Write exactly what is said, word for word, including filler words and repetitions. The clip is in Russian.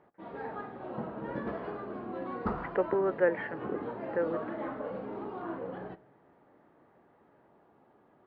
Что было дальше? Это вот